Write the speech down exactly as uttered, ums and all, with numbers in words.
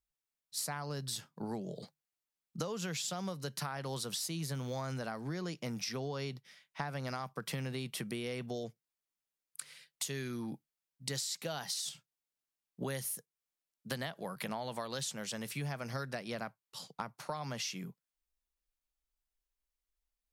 Salads rule. Those are some of the titles of season one that I really enjoyed having an opportunity to be able to discuss with the network and all of our listeners. And if you haven't heard that yet, I, I promise you,